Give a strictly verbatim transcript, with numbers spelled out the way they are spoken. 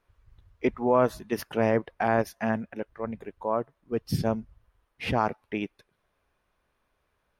It was described as an electronic record with some "sharp teeth".